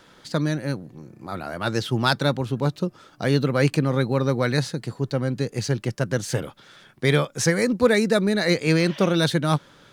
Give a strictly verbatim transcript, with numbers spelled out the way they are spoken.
También, eh, bueno, además de Sumatra, por supuesto, hay otro país que no recuerdo cuál es, que justamente es el que está tercero. Pero se ven por ahí también eh, eventos relacionados